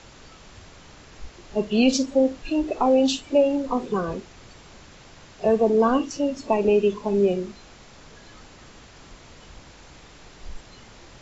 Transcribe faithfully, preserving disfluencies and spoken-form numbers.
A beautiful pink-orange flame of light, overlighted by Lady Kuan Yin.